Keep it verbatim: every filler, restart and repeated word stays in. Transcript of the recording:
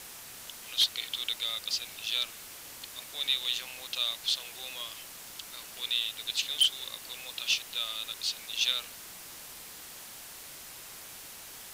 wanda suka hito daga ƙasar Nijar. An kone wajen mota kusan goma, an kone daga cikinsu akwai mota shidda na ƙasar Nijar.